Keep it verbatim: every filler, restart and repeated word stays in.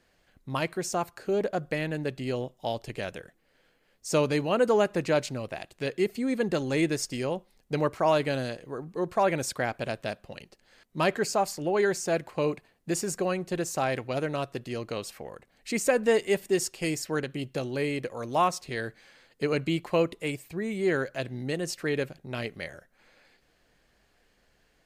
Microsoft could abandon the deal altogether. So they wanted to let the judge know that, that if you even delay this deal, then we're probably gonna we're, we're probably gonna scrap it at that point. Microsoft's lawyer said, quote, "This is going to decide whether or not the deal goes forward." She said that if this case were to be delayed or lost here, it would be, quote, "a three-year administrative nightmare."